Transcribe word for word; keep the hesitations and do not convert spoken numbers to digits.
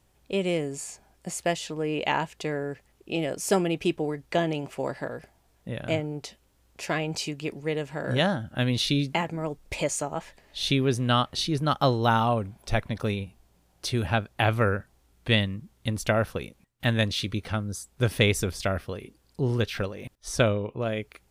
It is, especially after, you know, so many people were gunning for her. Yeah. And trying to get rid of her. Yeah. I mean, she... Admiral Piss Off. She was not... She's not allowed, technically, to have ever been in Starfleet. And then she becomes the face of Starfleet. Literally. So, like,